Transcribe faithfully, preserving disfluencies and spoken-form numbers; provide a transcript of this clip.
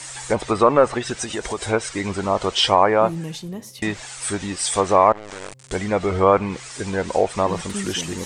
Ganz besonders richtet sich ihr Protest gegen Senator Czaja, die für das Versagen der Berliner Behörden in der Aufnahme von Flüchtlingen